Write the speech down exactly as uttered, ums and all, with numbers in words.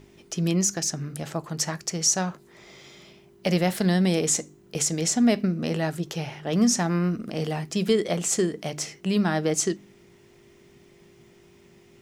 de mennesker, som jeg får kontakt til, så er det i hvert fald noget med, at jeg sms'er med dem, eller vi kan ringe sammen, eller de ved altid, at lige meget hvad tid